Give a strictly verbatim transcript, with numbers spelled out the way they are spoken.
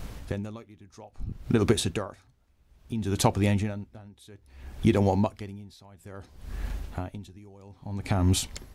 then they're likely to drop little bits of dirt into the top of the engine, and, and uh, you don't want muck getting inside there uh, into the oil on the cams.